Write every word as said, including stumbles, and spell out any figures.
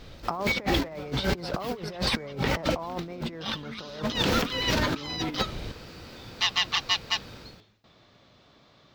All checked baggage is always X-rayed at all major commercial airports.